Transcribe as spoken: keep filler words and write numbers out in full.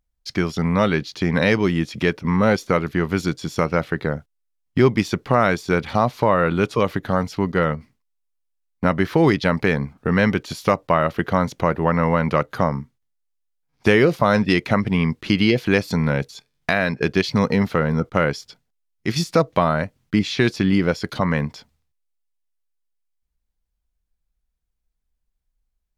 skills and knowledge to enable you to get the most out of your visit to South Africa. You'll be surprised at how far a little Afrikaans will go. Now before we jump in, remember to stop by Afrikaans Pod one oh one dot com. There you'll find the accompanying P D F lesson notes and additional info in the post. If you stop by, be sure to leave us a comment.